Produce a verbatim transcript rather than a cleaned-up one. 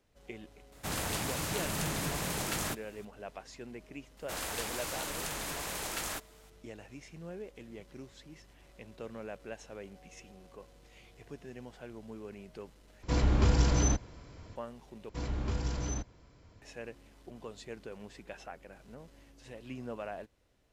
el celebraremos la Pasión de Cristo a las tres de la tarde y a las diecinueve el Via Crucis en torno a la Plaza veinticinco. Después tendremos algo muy bonito. Juan junto con hacer un concierto de música sacra, ¿no? Entonces es lindo para